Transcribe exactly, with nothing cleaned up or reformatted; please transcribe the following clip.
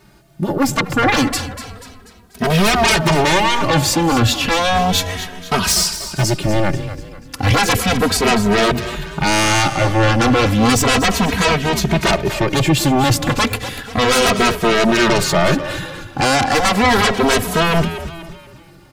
What was the point? And how might the law of singleness change us as a community? Uh, here's a few books that I've read uh, over a number of years that I'd like to encourage you to pick up. If you're interested in this topic, I'll lay it up there for a minute or so. Uh, and I've really helped and they've formed